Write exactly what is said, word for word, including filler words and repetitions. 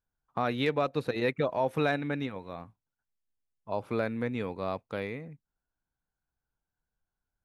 हाँ, ये बात तो सही है कि ऑफलाइन में नहीं होगा। ऑफलाइन में नहीं होगा आपका ये।